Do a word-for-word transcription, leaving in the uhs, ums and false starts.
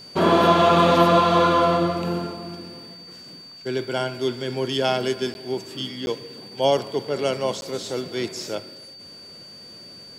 Celebrando il memoriale del tuo Figlio, morto per la nostra salvezza,